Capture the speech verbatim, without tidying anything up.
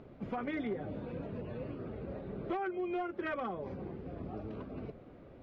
Familia. Todo el mundo al trabajo.